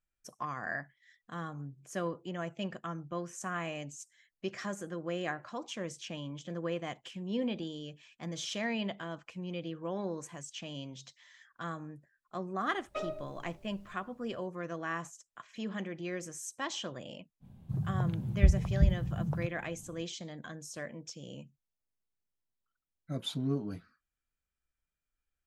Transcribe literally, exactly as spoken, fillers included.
are. Um, so, you know, I think on both sides, because of the way our culture has changed and the way that community and the sharing of community roles has changed, um, a lot of people, I think probably over the last few hundred years especially, um, there's a feeling of, of greater isolation and uncertainty. Absolutely.